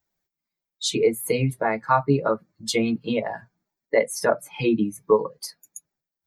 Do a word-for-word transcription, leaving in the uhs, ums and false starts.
She is saved by a copy of "Jane Eyre" that stops Hades' bullet.